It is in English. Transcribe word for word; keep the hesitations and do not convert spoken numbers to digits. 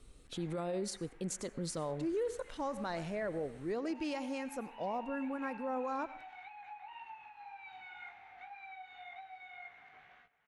She rose with instant resolve. Do you suppose my hair will really be a handsome auburn when I grow up?